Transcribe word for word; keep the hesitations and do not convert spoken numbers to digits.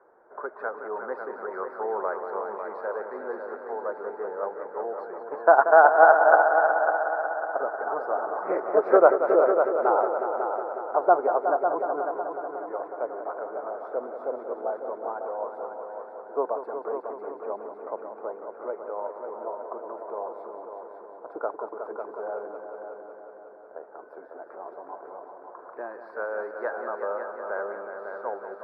Quick chat with your missus and your four legs, wasn't she? Said if he loses the four leg lead here, I'll divorce him. I don't think I answer that. Well, should I? Should I? No, no, no. I've never got, I've never got, I've never got so many, so many good legs on my door. So it's all about him breaking me and John probably playing great doors, but not good enough doors. So I took out a couple of things there and hey, I'm through to the next round, so I'm not wrong. Yeah, it's uh, yet another very solid